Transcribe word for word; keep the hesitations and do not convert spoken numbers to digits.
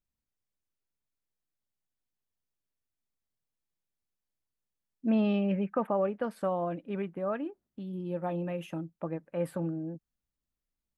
Mis discos favoritos son Hybrid Theory y Reanimation, porque es un,